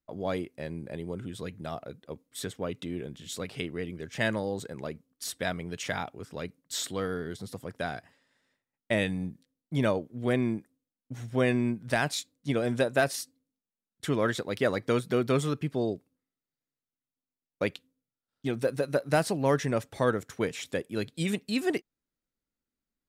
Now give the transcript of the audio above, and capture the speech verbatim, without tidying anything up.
white and anyone who's like not a, a cis white dude, and just like hate rating their channels and like spamming the chat with like slurs and stuff like that. And you know, when when that's you know, and that that's to a large extent, like yeah, like those those, those are the people. Like, you know, that, that that's a large enough part of Twitch that like even even